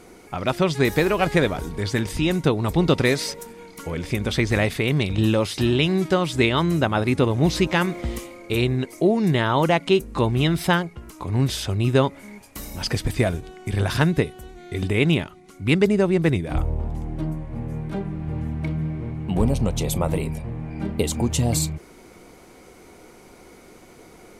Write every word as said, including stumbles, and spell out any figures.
Abrazos de Pedro García de Val, desde el ciento uno punto tres o el ciento seis de la F M, los lentos de Onda Madrid Todo Música, en una hora que comienza con un sonido más que especial y relajante, el de Enya. Bienvenido, bienvenida. Buenas noches, Madrid. Escuchas